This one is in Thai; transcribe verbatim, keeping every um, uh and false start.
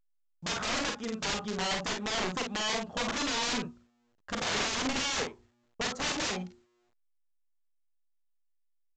บางครั้งมากินตอนกี่โมงเจ็ดโมงหรือสิบโมงคนก็นอนขนาดนั้นไม่ได้รสชาติไหน